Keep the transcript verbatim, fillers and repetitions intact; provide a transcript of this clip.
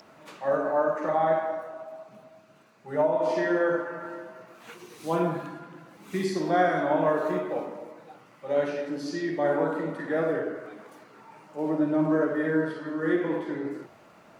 our, our tribe. We all share one piece of land, all our people. But as you can see, by working together over the number of years, we were able to